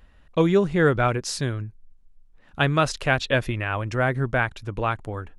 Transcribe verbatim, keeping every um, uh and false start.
Oh, you'll hear about it soon. I must catch Effie now and drag her back to the blackboard.